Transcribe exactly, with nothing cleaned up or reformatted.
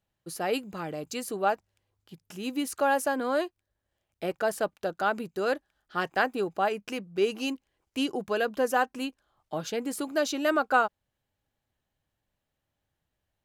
वेवसायीक भाड्याची सुवात कितली विसकळ आसा न्हय. एका सप्तकाभितर हातांत येवपा इतली बेगीन ती उपलब्ध जातली अशें दिसूंक नाशिल्लें म्हाका.